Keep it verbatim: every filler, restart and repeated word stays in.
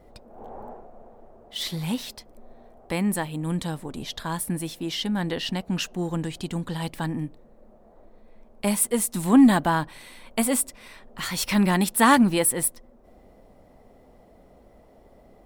Schlecht? Ben sah hinunter, wo die Straßen sich wie schimmernde Schneckenspuren durch die Dunkelheit wanden. Es ist wunderbar. Es ist... Ach, ich kann gar nicht sagen, wie es ist.